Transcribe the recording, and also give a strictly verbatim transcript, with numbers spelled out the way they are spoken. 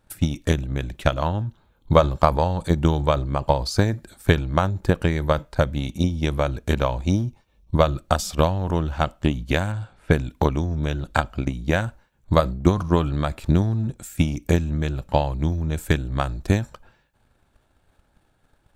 في علم الكلام والقواعد والمقاصد في المنطق والطبيعي والإلهي والأسرار الحقية في العلوم العقلية والدر المكنون في علم القانون في المنطق